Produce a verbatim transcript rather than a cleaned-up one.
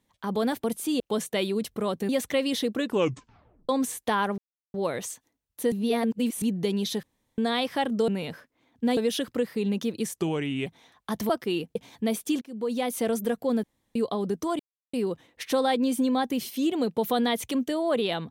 Або навпорці постають проти. Яскравіший приклад – Star Wars. Це він відданіших, найхардоних, найновіших прихильників історії. А тваки настільки бояться роздраконити аудиторію, що ладні знімати фільми по фанатським теоріям.